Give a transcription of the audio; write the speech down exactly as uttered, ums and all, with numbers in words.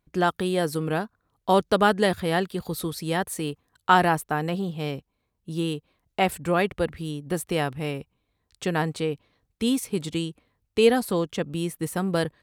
اطلاقیہ زمرہ اور تبادلہ خیال کی خصوصیات سے آراستہ نہیں ہے یہ ایف ڈروئڈ پر بھی دستیاب ہے چنانچہ تیس ہجری تیرہ سو چبیس دسمبر